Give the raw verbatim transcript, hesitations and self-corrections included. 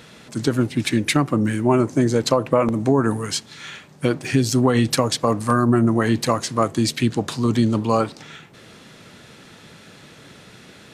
The difference between Trump and me, one of the things I talked about on the border was that his, the way he talks about vermin, the way he talks about these people polluting the blood.